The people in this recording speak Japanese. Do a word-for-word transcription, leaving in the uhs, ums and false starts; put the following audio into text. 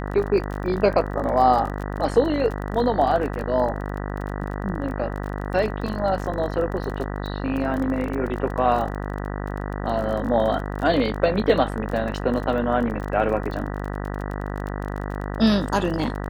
結局言いたかったのは、まあそういうものもあるけど、なんか最近はそのそれこそちょっと新アニメ寄りとか、あのもうアニメいっぱい見てますみたいな人のためのアニメってあるわけじゃん。うん、あるね。